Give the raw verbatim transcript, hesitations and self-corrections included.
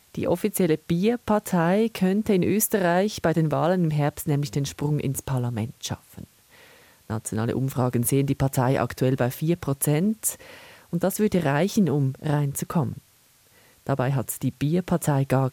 Die offizielle Bierpartei könnte in Österreich bei den Wahlen im Herbst nämlich den Sprung ins Parlament schaffen. Nationale Umfragen sehen die Partei aktuell bei vier Prozent und das würde reichen, um reinzukommen. Dabei hat die Bierpartei gar